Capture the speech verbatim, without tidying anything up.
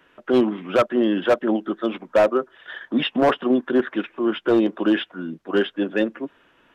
tem, já, tem, já tem a lotação esgotada. Isto mostra o interesse que as pessoas têm por este, por este evento